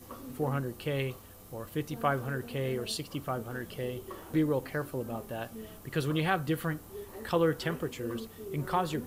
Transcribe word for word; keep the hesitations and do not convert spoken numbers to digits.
four hundred K or fifty-five hundred K or sixty-five hundred K. Be real careful about that, because when you have different color temperatures, it can cause your